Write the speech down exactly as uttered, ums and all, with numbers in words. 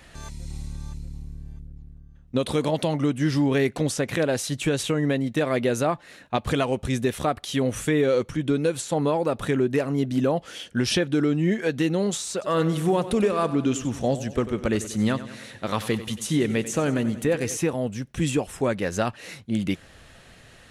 Notre grand angle du jour est consacré à la situation humanitaire à Gaza. Après la reprise des frappes qui ont fait plus de neuf cents morts d'après le dernier bilan, le chef de l'ONU dénonce un niveau intolérable de souffrance du peuple palestinien. Raphaël Pitti est médecin humanitaire et s'est rendu plusieurs fois à Gaza. Il déclare